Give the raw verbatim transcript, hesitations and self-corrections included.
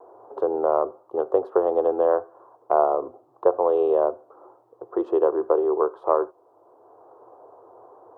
And, uh, you know, thanks for hanging in there. Um, definitely uh, appreciate everybody who works hard.